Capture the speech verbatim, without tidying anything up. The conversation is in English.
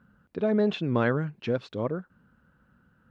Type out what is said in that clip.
Did I mention Myra, Jeff's daughter?